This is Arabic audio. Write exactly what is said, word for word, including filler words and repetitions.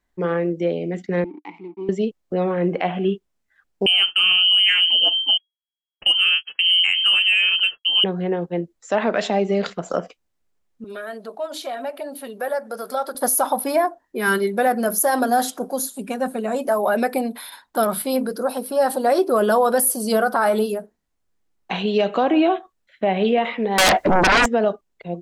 مع عند مثلا اهل جوزي، ويوم عند اهلي، وهنا وهنا وهنا. بصراحه مبقاش عايزه يخلص اصلا. ما عندكمش اماكن في البلد بتطلعوا تتفسحوا فيها؟ يعني البلد نفسها ملهاش طقوس في كده في العيد، او اماكن ترفيه بتروحي فيها في العيد، ولا هو بس زيارات عائلية؟ هي قريه، فهي احنا بالنسبه